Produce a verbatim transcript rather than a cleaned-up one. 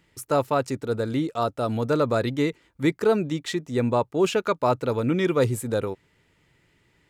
ಮುಸ್ತಫಾ ಚಿತ್ರದಲ್ಲಿ ಆತ ಮೊದಲ ಬಾರಿಗೆ ವಿಕ್ರಮ್ ದೀಕ್ಷಿತ್ ಎಂಬ ಪೋಷಕ ಪಾತ್ರವನ್ನು ನಿರ್ವಹಿಸಿದರು.